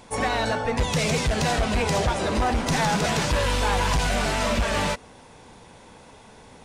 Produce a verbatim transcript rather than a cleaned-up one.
Style up, and if they hate, then let them hate. Watch the money pile up.